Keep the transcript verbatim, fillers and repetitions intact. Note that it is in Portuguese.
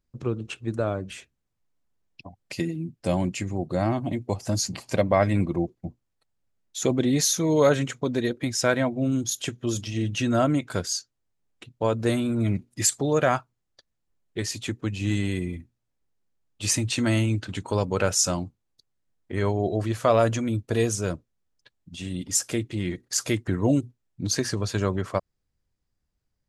produtividade. Ok, então divulgar a importância do trabalho em grupo. Sobre isso, a gente poderia pensar em alguns tipos de dinâmicas que podem explorar esse tipo de, de sentimento, de colaboração. Eu ouvi falar de uma empresa de escape, escape room, não sei se você já ouviu falar.